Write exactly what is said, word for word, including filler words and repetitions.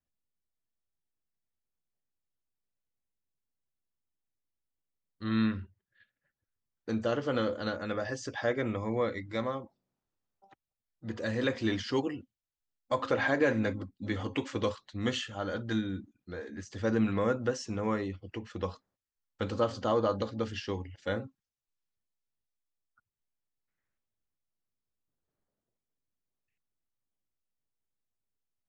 امم انت عارف، انا انا انا بحس بحاجه ان هو الجامعه بتأهلك للشغل. اكتر حاجه انك بت- بيحطوك في ضغط، مش على قد ال- الاستفاده من المواد، بس ان هو يحطوك في ضغط، فانت تعرف تتعود على الضغط ده في الشغل، فاهم؟